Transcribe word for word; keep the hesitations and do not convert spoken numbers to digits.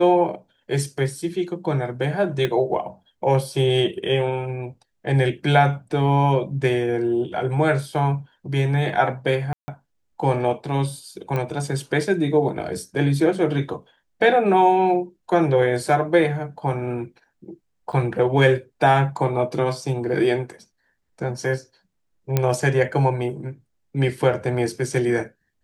específico con arvejas, digo wow. O si en, en el plato del almuerzo viene arveja con otros, con otras especies, digo, bueno, es delicioso, es rico, pero no cuando es arveja con, con revuelta con otros ingredientes. Entonces, no sería como mi, mi fuerte, mi especialidad.